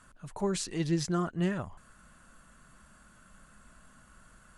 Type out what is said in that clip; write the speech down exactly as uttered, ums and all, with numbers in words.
Of course, it is not now.